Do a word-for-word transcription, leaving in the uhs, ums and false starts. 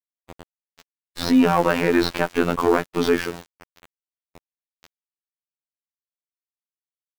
See how the head is kept in the correct position.